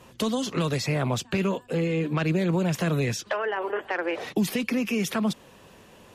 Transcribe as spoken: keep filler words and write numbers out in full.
Todos lo deseamos, pero eh, Maribel, buenas tardes. Hola, buenas tardes. ¿Usted cree que estamos